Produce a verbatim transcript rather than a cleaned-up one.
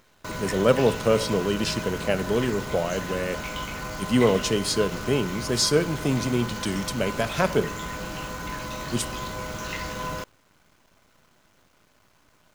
There's a level of personal leadership and accountability required where if you want to achieve certain things, there's certain things you need to do to make that happen. Which